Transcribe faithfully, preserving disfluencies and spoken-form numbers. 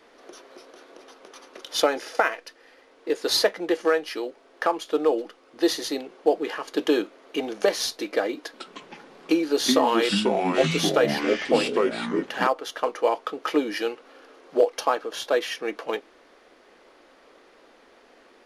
So in fact, if the second differential comes to naught, this is in what we have to do. Investigate either side, either side of the stationary point stationary. to help us come to our conclusion what type of stationary point